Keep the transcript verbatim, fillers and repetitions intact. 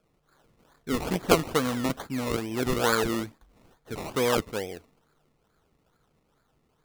You know, she comes from a much more literary, historical